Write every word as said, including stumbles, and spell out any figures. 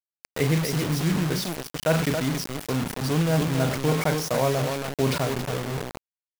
erhebt sich im Süden des Stadtgebiets und so eine Naturpark Sauerland-Rothaargebirge.